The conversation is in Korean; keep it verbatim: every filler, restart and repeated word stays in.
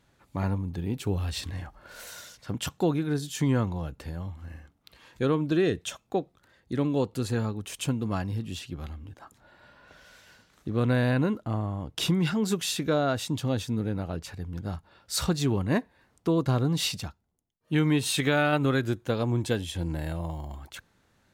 많은 분들이 좋아하시네요. 참 첫 곡이 그래서 중요한 것 같아요. 네. 여러분들이 첫 곡 이런 거 어떠세요 하고 추천도 많이 해 주시기 바랍니다. 이번에는 어, 김향숙 씨가 신청하신 노래 나갈 차례입니다. 서지원의 또 다른 시작. 유미 씨가 노래 듣다가 문자 주셨네요.